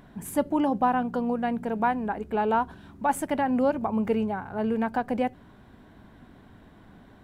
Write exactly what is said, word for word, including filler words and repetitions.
sepuluh barang kegunaan kerban nak dikelala bak sekedar nur bak menggerinya lalu nakal kediat